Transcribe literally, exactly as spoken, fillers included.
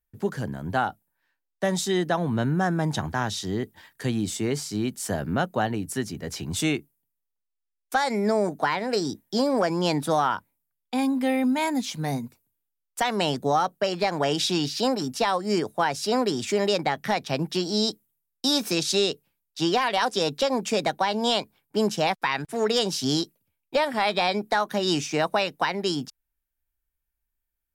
不可能的。但是当我们慢慢长大时，可以学习怎么管理自己的情绪。愤怒管理，英文念作 Anger Management。在美国被认为是心理教育或心理训练的课程之一，意思是只要了解正确的观念，并且反复练习，任何人都可以学会管理